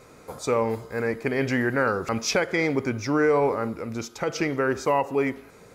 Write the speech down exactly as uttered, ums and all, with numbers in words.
So, and it can injure your nerves. I'm checking with the drill, I'm, I'm just touching very softly.